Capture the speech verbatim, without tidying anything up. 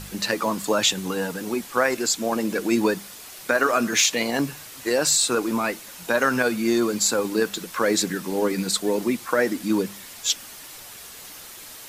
and take on flesh and live. And we pray this morning that we would better understand this so that we might better know you and so live to the praise of your glory in this world. We pray that you would